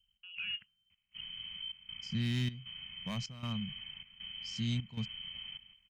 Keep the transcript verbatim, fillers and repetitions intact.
Sí, pasan cinco